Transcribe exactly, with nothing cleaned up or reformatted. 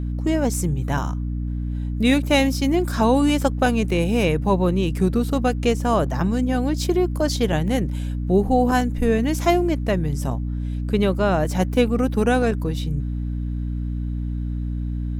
구해왔습니다. 뉴욕타임스는 가오위의 석방에 대해 법원이 교도소 밖에서 남은 형을 치를 것이라는 모호한 표현을 사용했다면서 그녀가 자택으로 돌아갈 것인